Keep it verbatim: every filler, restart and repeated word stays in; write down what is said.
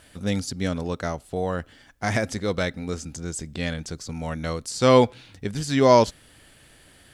things to be on the lookout for. I had to go back and listen to this again and took some more notes. So if this is you all